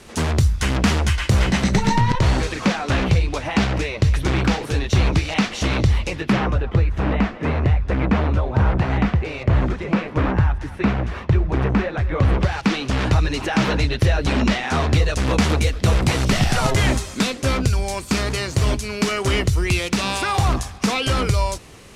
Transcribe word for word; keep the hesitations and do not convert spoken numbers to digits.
I need to tell you now. Get up, up, forget, don't get down. Make them know, say there's nothing where we're afraid of. Try your luck.